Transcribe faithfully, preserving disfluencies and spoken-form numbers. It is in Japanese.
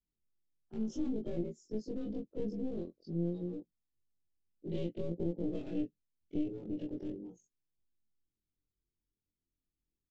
あの、そうみたいです。スロードッグズも、その、冷凍方法があるっていうのを見たことあります。